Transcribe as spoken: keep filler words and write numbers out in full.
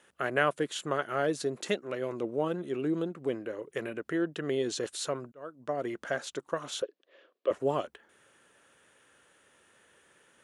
I now fixed my eyes intently on the one illumined window, and it appeared to me as if some dark body passed across it. But what?